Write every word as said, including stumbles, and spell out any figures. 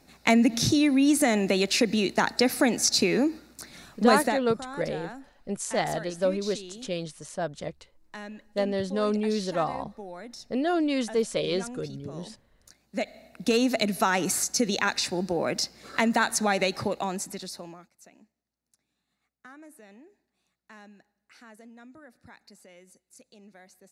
And the key reason they attribute that difference to the was doctor that looked Prada, grave and sad, uh, sorry, as though Gucci, he wished to change the subject. Um, then there's no news at all. And no news, they say, is good news. That gave advice to the actual board, and that's why they caught on to digital marketing. Amazon um, has a number of practices to inverse this